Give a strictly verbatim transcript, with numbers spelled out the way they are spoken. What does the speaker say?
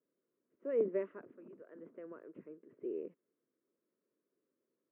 so it's very hard for you to understand what I'm trying to say.